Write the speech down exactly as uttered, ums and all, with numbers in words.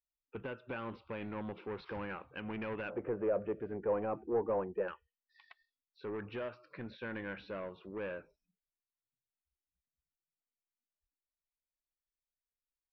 but that's balanced by a normal force going up, and we know that because the object isn't going up or going down. So we're just concerning ourselves with